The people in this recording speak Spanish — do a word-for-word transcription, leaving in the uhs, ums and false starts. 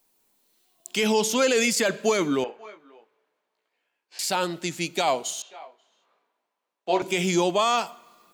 que Josué le dice al pueblo: santificaos, porque Jehová